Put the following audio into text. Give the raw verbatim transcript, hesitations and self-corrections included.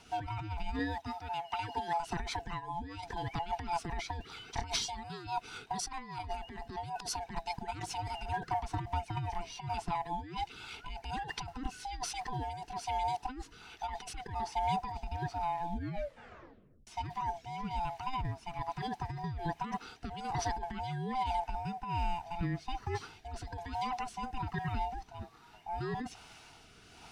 Tanto un empleo para desarrollo pedagógico, también para desarrollo regional, no solo en los departamentos en particular, sino que tenemos que empezar a pensar en las regiones a Uruguay. Eh, tenemos que actuar sí o sí como ministros y ministras en lo que es el conocimiento que tenemos en Uruguay. Ser productivo y el empleo, es decir, lo que estamos tratando de demostrar también nos acompañó hoy el intendente de La Valleja y nos acompañó el presidente de la Cámara de Industria. Nada más.